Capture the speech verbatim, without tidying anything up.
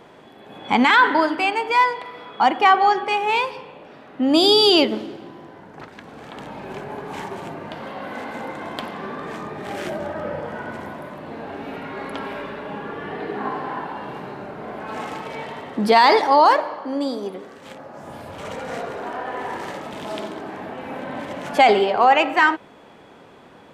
है ना, बोलते हैं ना जल। और क्या बोलते हैं, नीर। जल और नीर। चलिए और एग्जाम्पल,